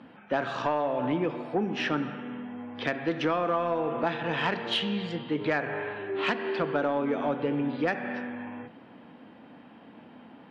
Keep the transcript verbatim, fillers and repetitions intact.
در خانه خونشان کرده جا را بهر هر چیز دگر، حتی برای آدمیت